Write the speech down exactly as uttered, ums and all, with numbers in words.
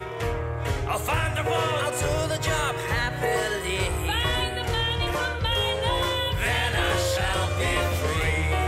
I'll find the one, I'll do the job happily.